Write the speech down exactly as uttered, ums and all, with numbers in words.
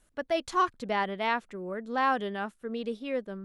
but they talked about it afterward loud enough for me to hear them.